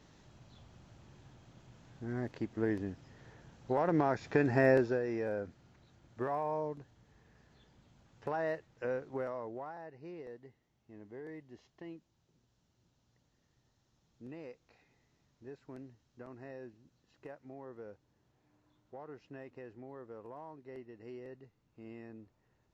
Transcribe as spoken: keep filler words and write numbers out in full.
I keep losing. Water moccasin has a uh, broad, flat, uh, well, a wide head and a very distinct neck. This one don't have, it's got more of a, water snake has more of an elongated head and